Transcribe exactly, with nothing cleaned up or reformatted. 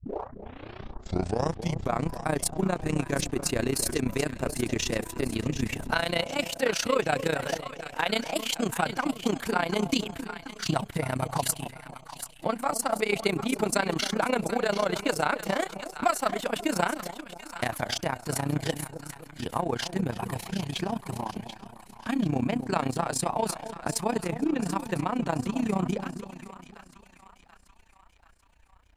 verwahrt die Bank als unabhängiger Spezialist im Wertpapiergeschäft in ihren Büchern. Eine echte Schröder-Göre. Einen echten, verdammten kleinen Dieb, schnaubte Herr Markowski. Und was habe ich dem Dieb und seinem Schlangenbruder neulich gesagt, hä? Was habe ich euch gesagt? Er verstärkte seinen Griff. Die raue Stimme war gefährlich laut geworden. Einen Moment lang sah es so aus, als wolle der hünenhafte Mann Dandelion die Art